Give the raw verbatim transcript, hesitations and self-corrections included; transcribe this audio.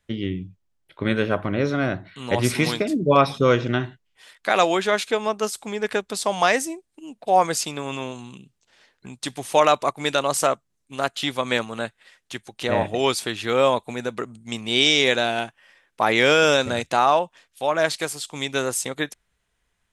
E de comida japonesa, né? É Nossa, difícil muito. quem gosta hoje, né? Cara, hoje eu acho que é uma das comidas que o pessoal mais em- come, assim, no, no- tipo, fora a a comida nossa nativa mesmo, né? Tipo, que é o É, arroz, feijão, a comida br- mineira, baiana e é. tal. Fora, acho que essas comidas assim, eu acredito.